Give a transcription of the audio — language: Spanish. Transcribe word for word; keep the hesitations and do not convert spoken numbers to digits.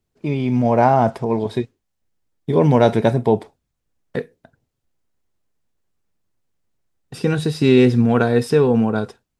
y Morat o algo así. Igual Morat, el que hace pop. Eh, Es que no sé si es Mora ese o Morat.